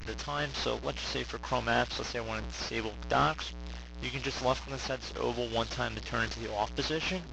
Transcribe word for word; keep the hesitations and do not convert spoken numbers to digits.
at a time. So let's just say for Chrome apps, let's say I want to disable docs. You can just left click inside this oval one time to turn into the off position.